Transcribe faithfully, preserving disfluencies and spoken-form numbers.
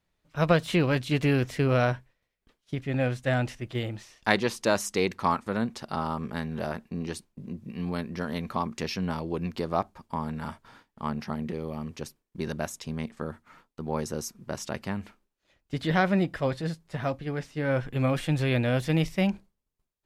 How about you? What did you do to uh, keep your nose down to the games? I just uh, stayed confident um, and, uh, and just went in competition. I uh, wouldn't give up on uh, on trying to um, just be the best teammate for the boys as best I can. Did you have any coaches to help you with your emotions or your nerves or anything?